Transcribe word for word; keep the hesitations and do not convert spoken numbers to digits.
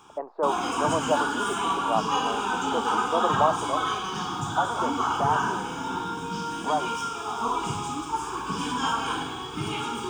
And so no one's ever needed to drop the plane because nobody wants it anyway. I think that's exactly right.